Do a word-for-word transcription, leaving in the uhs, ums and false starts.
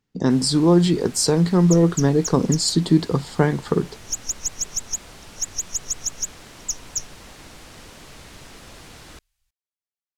and Zoology at Senckenberg Medical Institute of Frankfurt.